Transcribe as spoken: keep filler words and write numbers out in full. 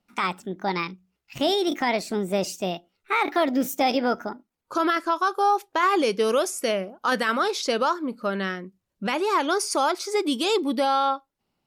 قطع میکنن. خیلی کارشون زشته. هر کار دوست داری بکن. کمک آقا گفت بله درسته، آدما اشتباه میکنن، ولی الان سوال چیز دیگه ای بودا.